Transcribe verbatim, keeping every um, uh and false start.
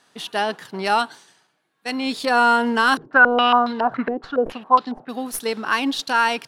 Stärken, ja. Wenn ich äh, nach, der, nach dem Bachelor sofort ins Berufsleben einsteige,